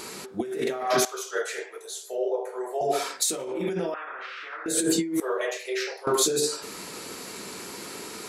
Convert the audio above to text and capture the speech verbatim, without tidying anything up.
with a doctor's prescription, with his full approval. So even though I'm going to share this with you for educational purposes,